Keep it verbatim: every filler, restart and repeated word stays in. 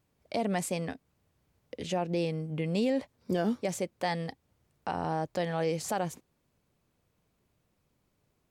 Hermesin Jardin du Nil ja, ja sitten äh, toinen oli Sarah